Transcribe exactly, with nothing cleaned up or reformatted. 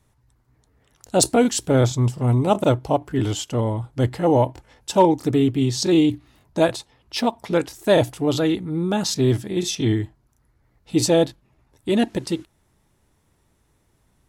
A spokesperson for another popular store, the Co-op, told the B B C that chocolate theft was a massive issue. He said, in a particular